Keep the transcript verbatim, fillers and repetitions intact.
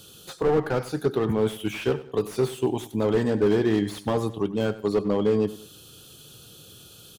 Провокации, которые наносят ущерб процессу установления доверия и весьма затрудняют возобновление